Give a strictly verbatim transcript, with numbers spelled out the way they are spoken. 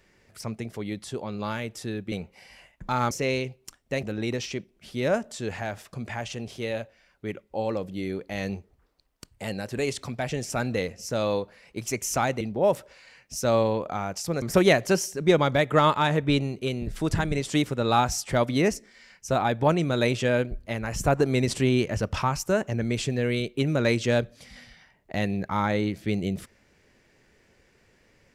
something for you to online to being. Um, say thank the leadership here to have compassion here with all of you. And and uh, today is Compassion Sunday, so it's exciting involved. So uh, just want to, so yeah, just a bit of my background. I have been in full-time ministry for the last twelve years. So I born in Malaysia, and I started ministry as a pastor and a missionary in Malaysia, and I've been in